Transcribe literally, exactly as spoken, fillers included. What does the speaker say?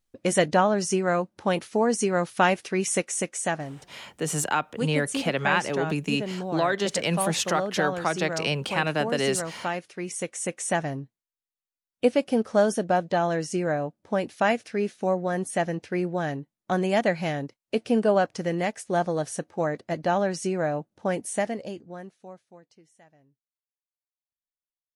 is at zero point four zero five three six six seven. This is up we near Kitimat. It will be the largest infrastructure project in Canada that is five three six six seven. If it can close above zero point five three four one seven three one, on the other hand, it can go up to the next level of support at zero point seven eight one four four two seven.